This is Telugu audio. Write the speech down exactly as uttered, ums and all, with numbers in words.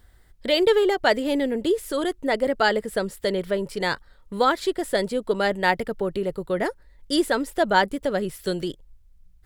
రెండువేల పదిహేను నుండి సూరత్ నగరపాలక సంస్థ నిర్వహించిన వార్షిక సంజీవ్ కుమార్ నాటక పోటీలకు కూడా ఈ సంస్థ బాధ్యత వహిస్తుంది.